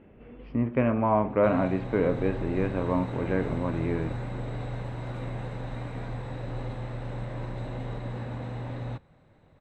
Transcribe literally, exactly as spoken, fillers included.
Significant amount of blood and dispute appears the years of long project over the years.